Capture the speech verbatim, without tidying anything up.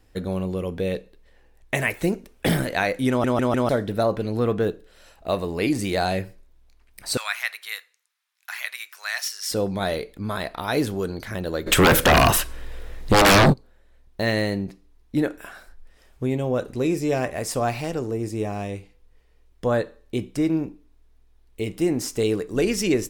going a little bit. And I think, I you know, I know, I know, I know I started developing a little bit of a lazy eye. So I had to get, I had to get glasses so my, my eyes wouldn't kind of like drift off, you know? And, you know, well, you know what, lazy eye, so I had a lazy eye, but it didn't, it didn't stay, lazy is